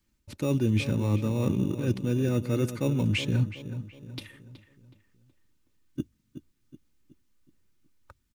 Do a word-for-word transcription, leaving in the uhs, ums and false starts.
Aptal demiş ama adama etmediği hakaret kalmamış ya.